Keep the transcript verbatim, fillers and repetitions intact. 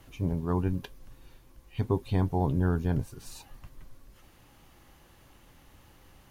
in rodent hippocampal neurogenesis.